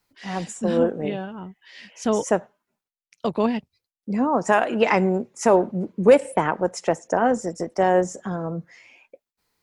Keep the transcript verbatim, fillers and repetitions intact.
Absolutely. Yeah. So, so, oh, go ahead. No. So, yeah. I'm so with that, what stress does is it does, um,